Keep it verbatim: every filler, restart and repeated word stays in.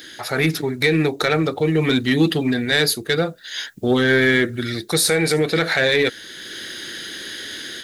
العفاريت والجن والكلام ده كله من البيوت ومن الناس وكده. والقصة يعني زي ما قلت لك حقيقية.